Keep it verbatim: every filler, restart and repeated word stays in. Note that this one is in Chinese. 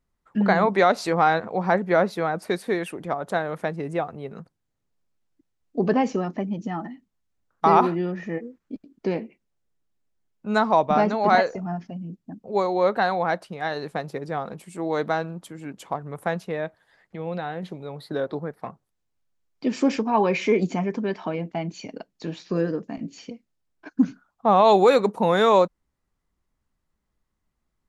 我感觉我嗯，比较喜欢，我还是比较喜欢脆脆的薯条蘸着番茄酱。你呢？我不太喜欢番茄酱哎，所以我啊，就是对，那好吧，不太不太那我还喜欢番茄酱。我我感觉我还挺爱番茄酱的，就是我一般就是炒什么番茄牛油腩什么东西的都会放。就说实话，我是以前是特别讨厌番茄的，就是所有的番茄。哦，我有个朋友